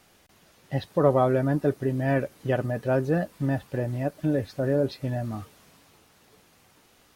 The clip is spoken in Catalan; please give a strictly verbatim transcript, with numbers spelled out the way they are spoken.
És probablement el primer llargmetratge més premiat en la història del cinema.